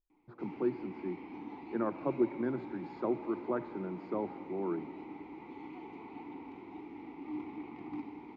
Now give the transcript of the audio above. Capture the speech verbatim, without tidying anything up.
complacency in our public ministry, self-reflection and self-glory.